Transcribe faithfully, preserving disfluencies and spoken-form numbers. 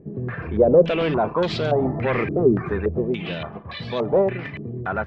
y anótalo en la cosa importante de tu vida. Volver a la